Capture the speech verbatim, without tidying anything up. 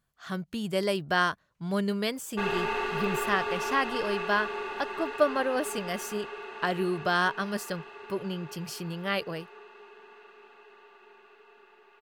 ꯍꯝꯄꯤꯗ ꯂꯩꯕ ꯃꯣꯅꯨꯃꯦꯟꯠꯁꯤꯡꯒꯤ ꯌꯨꯝꯁꯥ ꯀꯩꯁꯥꯒꯤ ꯑꯣꯏꯕ ꯑꯀꯨꯞꯄ ꯃꯔꯣꯜꯁꯤꯡ ꯑꯁꯤ ꯑꯔꯨꯕ ꯑꯃꯁꯨꯡ ꯄꯨꯛꯅꯤꯡ ꯆꯤꯡꯁꯤꯟꯅꯤꯡꯉꯥꯏ ꯑꯣꯏ ꯫